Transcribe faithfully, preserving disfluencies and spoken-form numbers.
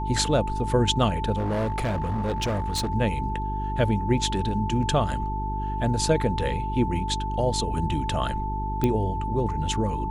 He slept the first night at a log cabin that Jarvis had named, having reached it in due time, and the second day he reached, also in due time, the old wilderness road.